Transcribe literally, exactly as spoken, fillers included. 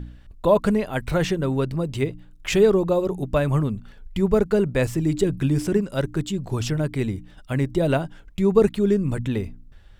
कॉखने अठराशे नव्वद मध्ये क्षयरोगावर उपाय म्हणून ट्यूबरकल बॅसिलीच्या ग्लिसरीन अर्कची घोषणा केली आणि त्याला ट्यूबरक्युलिन म्हटले.